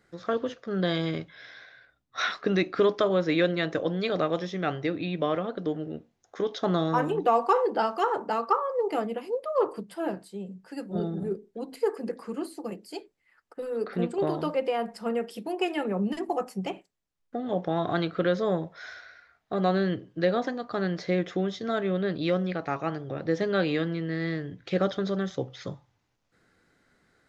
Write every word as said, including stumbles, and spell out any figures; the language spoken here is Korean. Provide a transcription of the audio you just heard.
살고 싶은데, 하, 근데 그렇다고 해서 이 언니한테 언니가 나가주시면 안 돼요? 이 말을 하기 너무 아니, 그렇잖아. 나가는, 나가, 나가는 게 아니라 행동을 고쳐야지. 그게 뭐, 왜, 어, 어떻게 근데 그럴 수가 있지? 그 그니까. 공중도덕에 대한 전혀 기본 개념이 없는 것 같은데? 그런가 봐. 아니, 그래서, 아, 나는 내가 생각하는 제일 좋은 시나리오는 이 언니가 나가는 거야. 내 생각에 이 언니는 개가 천선할 수 없어.